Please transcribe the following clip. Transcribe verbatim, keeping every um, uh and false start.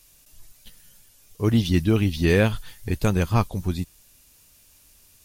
Olivier Derivière est un des rares compositeurs